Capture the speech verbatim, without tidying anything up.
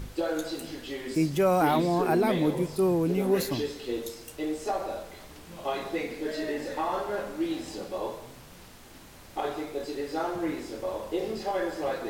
Ìjọ àwọn alámòójútó oníwòsàn. I think that it is unreasonable. I think that it is unreasonable in times like this.